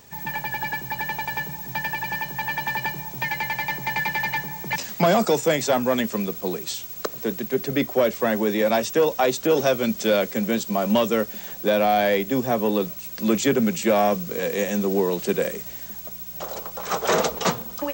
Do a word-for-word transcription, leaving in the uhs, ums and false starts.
My uncle thinks I'm running from the police, to, to, to be quite frank with you, and I still, I still haven't uh, convinced my mother that I do have a le legitimate job in the world today.